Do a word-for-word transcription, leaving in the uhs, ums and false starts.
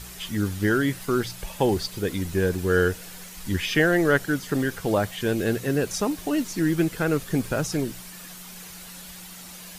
your very first post that you did where you're sharing records from your collection, and, and at some points you're even kind of confessing